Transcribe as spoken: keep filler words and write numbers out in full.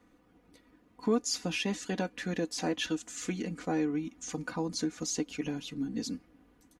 Kurz war Chefredakteur der Zeitschrift "Free Enquiry" vom Council for Secular Humanism.